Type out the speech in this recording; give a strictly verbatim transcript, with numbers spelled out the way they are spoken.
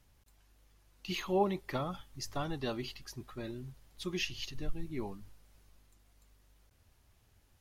Die Chronica ist eine der wichtigsten Quellen zur Geschichte der Region.